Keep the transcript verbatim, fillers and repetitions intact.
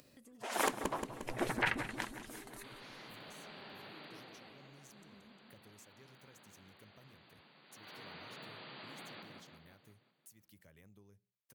который содержит растительные компоненты: цветки ромашки, листья перечной мяты, цветки календулы,